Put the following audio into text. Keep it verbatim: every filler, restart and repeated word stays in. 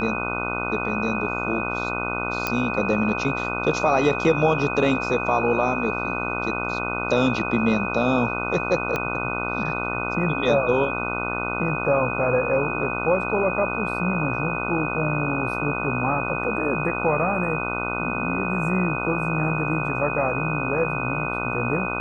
dependendo do fluxo, cinco a dez minutinhos. Deixa eu te falar, e aqui é um monte de trem que você falou lá, meu filho. Aqui é tanto de pimentão. Pimentão. Então, cara, é, é, pode colocar por cima, junto com, com os frutos do mar, para poder decorar, né? E, e eles ir cozinhando ali devagarinho, levemente, entendeu?